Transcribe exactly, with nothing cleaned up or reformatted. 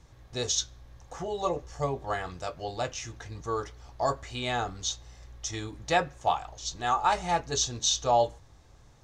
this cool little program that will let you convert R P Ms to D E B files. Now, I had this installed